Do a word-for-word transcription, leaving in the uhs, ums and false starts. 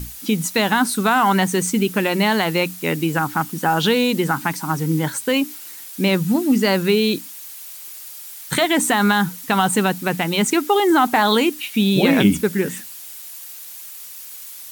qui est différent. Souvent, on associe des colonels avec des enfants plus âgés, des enfants qui sont rendus à l'université. Mais vous, vous avez très récemment commencé votre, votre famille. Est-ce que vous pourriez nous en parler, puis oui. euh, un petit peu plus?